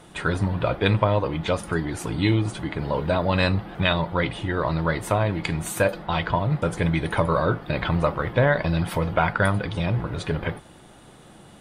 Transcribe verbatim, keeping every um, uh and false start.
turismo.bin file that we just previously used. We can load that one in. Now right here on the right side we can set icon. That's going to be the cover art and it comes up right there. And then for the background again we're just going to pick